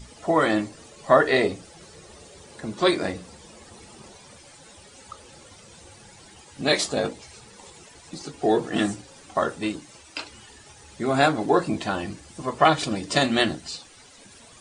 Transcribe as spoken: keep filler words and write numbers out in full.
pour in part A completely. Next step is to pour in part B. You will have a working time of approximately ten minutes.